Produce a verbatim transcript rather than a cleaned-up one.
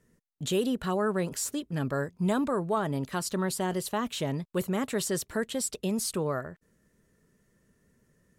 J D Power ranks Sleep Number number one in customer satisfaction with mattresses purchased in-store.